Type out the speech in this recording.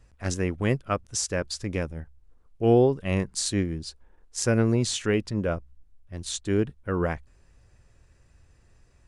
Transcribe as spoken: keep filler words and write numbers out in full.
As they went up the steps together, old Aunt Suse suddenly straightened up and stood erect.